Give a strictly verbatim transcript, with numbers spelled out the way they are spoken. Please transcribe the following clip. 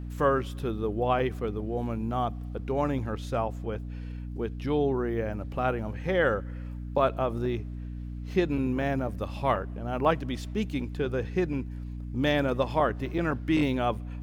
refers to the wife or the woman not adorning herself with, with jewelry and a plaiting of hair, but of the hidden man of the heart. And I'd like to be speaking to the hidden man of the heart, the inner being of,